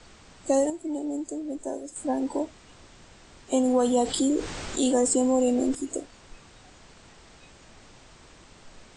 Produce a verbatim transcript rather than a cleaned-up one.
Quedaron finalmente enfrentados Franco en Guayaquil y García Moreno en Quito.